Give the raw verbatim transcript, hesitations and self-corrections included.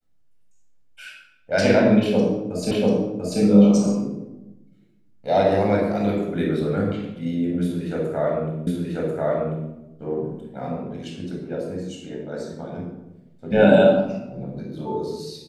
Ja, die checken nicht, was passiert, was passiert da. Ja, die haben halt andere Probleme so, ne? Die müssen sich halt fragen, so, keine Ahnung, welches Spielzeug wir als nächstes spielen, weißt du, ich meine? So, die, Ja, ja. so, das ist